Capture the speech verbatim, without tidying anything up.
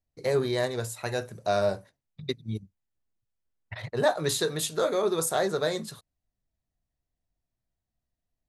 قوي يعني، بس حاجه تبقى جميل. لا، مش مش الدرجه برضه، بس عايز ابين شخص.